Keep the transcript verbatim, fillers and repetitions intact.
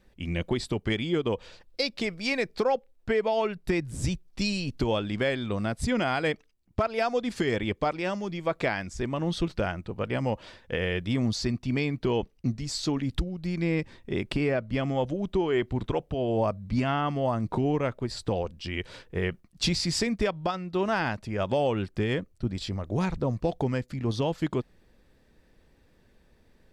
in questo periodo e che viene troppe volte zittito a livello nazionale, parliamo di ferie, parliamo di vacanze, ma non soltanto, parliamo eh, di un sentimento di solitudine eh, che abbiamo avuto e purtroppo abbiamo ancora quest'oggi. Eh, ci si sente abbandonati a volte, tu dici ma guarda un po' com'è filosofico.